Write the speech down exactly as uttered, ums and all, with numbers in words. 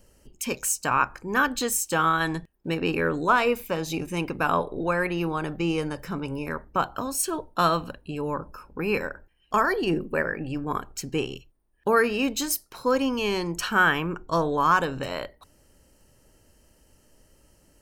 take stock, not just on maybe your life as you think about where do you want to be in the coming year, but also of your career. Are you where you want to be? Or are you just putting in time, a lot of it,